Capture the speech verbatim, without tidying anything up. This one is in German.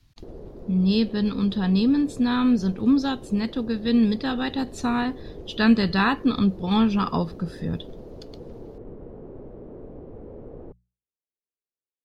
Neben Unternehmensnamen sind Umsatz, Nettogewinn, Mitarbeiterzahl, Stand der Daten und Branche aufgeführt.